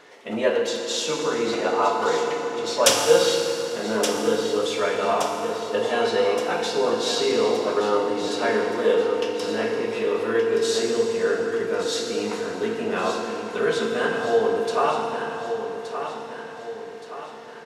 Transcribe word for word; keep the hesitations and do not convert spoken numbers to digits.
And yet it's super easy to operate. Just like this, and then the lid lifts right off. It has an excellent seal around the entire lid, and that gives you a very good seal here and prevents steam from leaking out. There is a vent hole in the top.